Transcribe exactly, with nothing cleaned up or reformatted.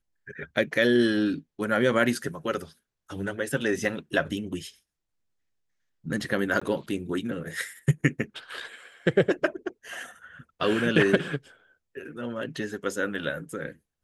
Acá el, bueno, había varios que me acuerdo. A una maestra le decían la pingüi. Una chica caminaba como pingüino. A una le, no manches, se pasaron de lanza.